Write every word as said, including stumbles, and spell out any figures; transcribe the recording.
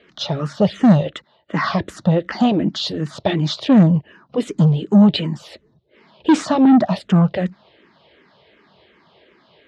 Charles the Third, the Habsburg claimant to the Spanish throne, was in the audience. He summoned Astorga